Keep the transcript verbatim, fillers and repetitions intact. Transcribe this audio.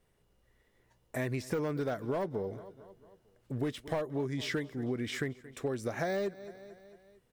and he's still under that rubble, which part will he shrink? Would he shrink towards the head?